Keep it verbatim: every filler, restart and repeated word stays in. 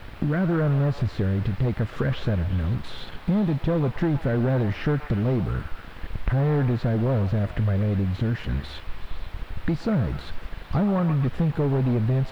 rather unnecessary to take a fresh set of notes, and to tell the truth I rather shirked the labor, tired as I was after my late exertions. Besides, I wanted to think over the events